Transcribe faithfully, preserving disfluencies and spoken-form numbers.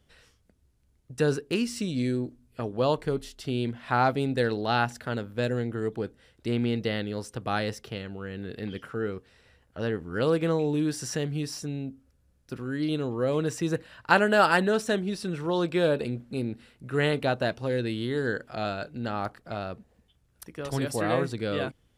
Does A C U, a well-coached team, having their last kind of veteran group with Damian Daniels, Tobias Cameron, and the crew, are they really going to lose to Sam Houston three in a row in a season? I don't know. I know Sam Houston's really good, and, and Grant got that Player of the Year uh, knock uh, twenty-four yesterday. hours ago. Yeah.